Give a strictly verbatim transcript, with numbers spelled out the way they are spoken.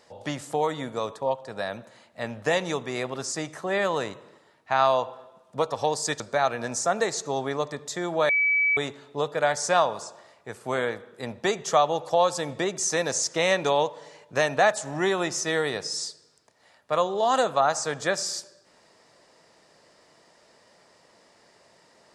before you go talk to them, and then you'll be able to see clearly how what the whole situation is about. And in Sunday school, we looked at two ways we look at ourselves. If we're in big trouble, causing big sin, a scandal, then that's really serious. But a lot of us are just